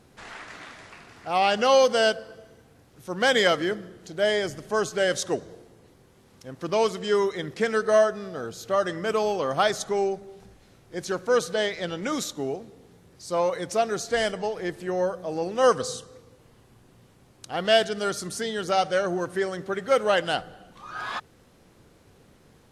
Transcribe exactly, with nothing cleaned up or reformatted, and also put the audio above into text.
Now, I know that for many of you, today is the first day of school. And for those of you in kindergarten or starting middle or high school, it's your first day in a new school, so it's understandable if you're a little nervous. I imagine there's some seniors out there who are feeling pretty good right now.